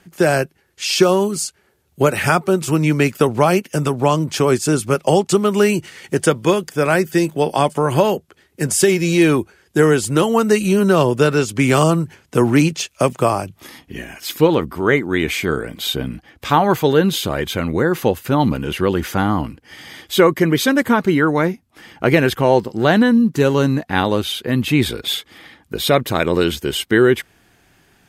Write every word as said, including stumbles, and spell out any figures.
that shows what happens when you make the right and the wrong choices. But ultimately, it's a book that I think will offer hope and say to you, there is no one that you know that is beyond the reach of God. Yeah, it's full of great reassurance and powerful insights on where fulfillment is really found. So can we send a copy your way? Again, it's called Lennon, Dylan, Alice, and Jesus. The subtitle is The Spiritual